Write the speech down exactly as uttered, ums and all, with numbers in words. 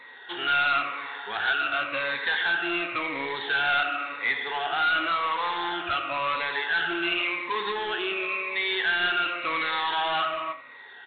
وهل أتاك حديث موسى إذ رأى نارا فقال لأهلهم كثوا إني آنست نارا